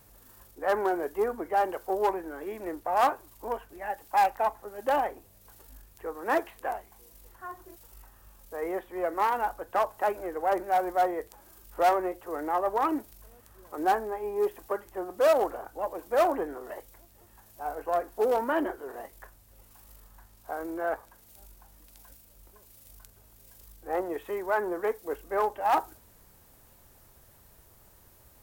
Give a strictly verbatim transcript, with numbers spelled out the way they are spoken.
Then when the dew began to fall in the evening part, of course we had to pack up for the day, till the next day. There used to be a man up the top taking it away from the elevator, throwing it to another one, and then he used to put it to the builder, what was building the wreck. That was like four men at the wreck. And uh, then you see when the wreck was built up,